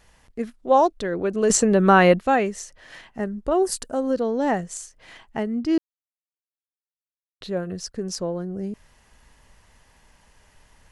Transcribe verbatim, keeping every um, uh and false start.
If Walter would listen to my advice, and boast a little less, and do, Jonas consolingly.